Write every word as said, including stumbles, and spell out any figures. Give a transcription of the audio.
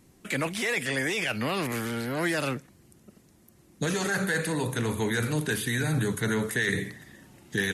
Que no quiere que le digan, ¿no? Voy a... No, yo respeto lo que los gobiernos decidan. Yo creo que, que